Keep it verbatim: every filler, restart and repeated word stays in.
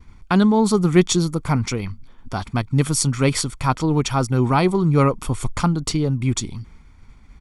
Animals are the riches of the country, that magnificent race of cattle which has no rival in Europe for fecundity and beauty.